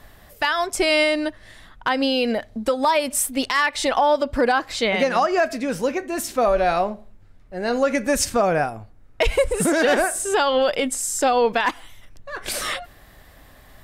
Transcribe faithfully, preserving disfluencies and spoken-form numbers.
fountain. I mean, the lights, the action, all the production. Again, all you have to do is look at this photo and then look at this photo. It's just so, it's so bad.